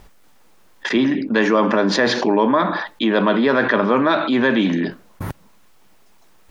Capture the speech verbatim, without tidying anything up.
Fill de Joan Francesc Coloma i de Maria de Cardona i d'Erill.